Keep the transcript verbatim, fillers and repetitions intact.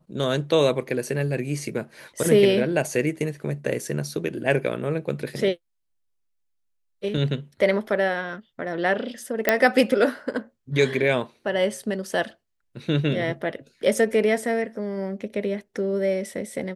No, en toda, porque la escena es larguísima. Bueno, en Sí, general la serie tiene como esta escena súper larga, ¿o no? La encontré genial. sí. Tenemos para, para hablar sobre cada capítulo, Yo creo. para desmenuzar. Ya, para- eso quería saber cómo, qué querías tú de esa escena